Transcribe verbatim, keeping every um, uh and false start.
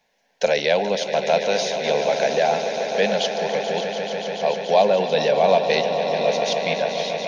Traieu les patates i el bacallà ben escorregut, al qual heu de llevar la pell i les espines.